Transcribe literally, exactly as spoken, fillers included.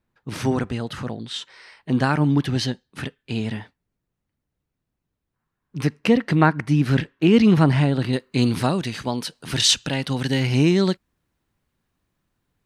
voorbeeld voor ons. En daarom moeten we ze vereren. De kerk maakt die verering van heiligen eenvoudig, want verspreid over de hele